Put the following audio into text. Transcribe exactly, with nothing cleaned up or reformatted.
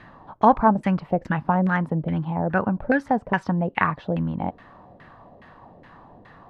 all promising to fix my fine lines and thinning hair, but when pros says custom, they actually mean it.